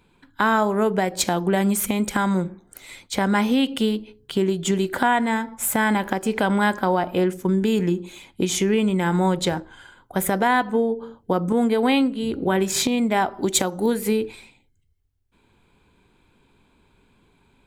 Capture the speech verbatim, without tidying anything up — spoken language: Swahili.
au Robert Kyagulanyi Ssentamu. Chama hiki kilijulikana sana katika mwaka wa elfu mbili ishirini na moja kwa sababu wabunge wengi walishinda uchaguzi